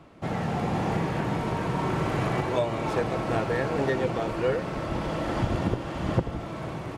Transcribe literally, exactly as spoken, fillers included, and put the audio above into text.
Ito ang setup natin. Nandiyan yung bubbler.